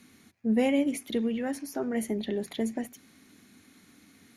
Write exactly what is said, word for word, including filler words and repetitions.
Vere distribuyó a sus hombres entre los tres bastiones.